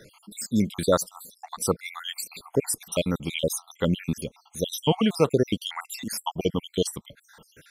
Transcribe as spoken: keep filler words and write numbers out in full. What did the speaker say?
энтузиастов собрались как специально для комьюнити, засовывали в закрытые тематики свободного доступа.